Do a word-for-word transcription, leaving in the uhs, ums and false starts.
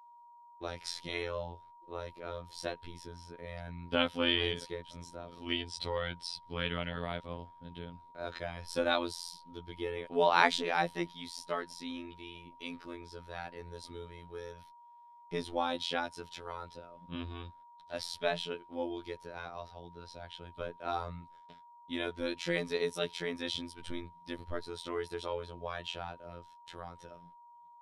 like scale, like of set pieces and definitely landscapes and stuff. Leans towards Blade Runner Arrival and Dune. Okay, so that was the beginning. Well, actually, I think you start seeing the inklings of that in this movie with his wide shots of Toronto. Mm-hmm. Especially, well, we'll get to that. I'll hold this actually, but um, you know, the transit. It's like transitions between different parts of the stories. There's always a wide shot of Toronto.